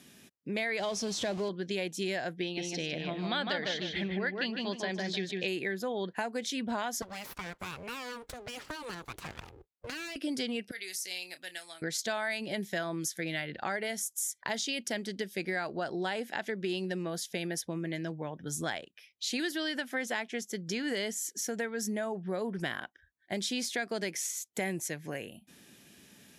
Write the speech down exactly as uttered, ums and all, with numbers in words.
Mary also struggled with the idea of being a stay-at-home mother. She'd been working full-time since she was eight years old. How could she possibly start that now to be home all the time? Mary continued producing, but no longer starring in films for United Artists, as she attempted to figure out what life after being the most famous woman in the world was like. She was really the first actress to do this, so there was no roadmap, and she struggled extensively.